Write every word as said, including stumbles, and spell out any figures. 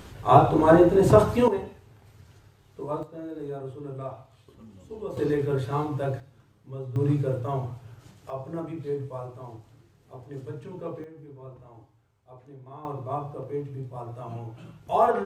आप तुम्हारे इतने सख्त क्यों हैं? तो अर्ज़ करने लगे, या रसूल अल्लाह, सुबह से लेकर शाम तक मजदूरी करता हूँ, अपना भी पेट पालता हूँ, अपने बच्चों का पेट भी पालता हूँ, अपने माँ और बाप का पेट भी पालता हूँ, और